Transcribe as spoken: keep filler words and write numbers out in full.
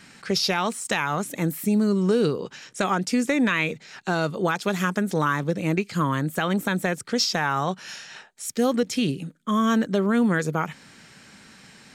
Chrishell Stause and Simu Liu. So on Tuesday night of Watch What Happens Live with Andy Cohen, Selling Sunset's Chrishell spilled the tea on the rumors about